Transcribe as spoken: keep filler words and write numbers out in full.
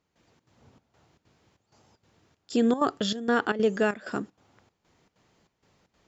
кино жена олигарха